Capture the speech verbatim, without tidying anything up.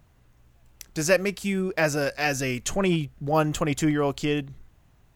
Does that make you, as a as a twenty-one, twenty-two-year-old kid,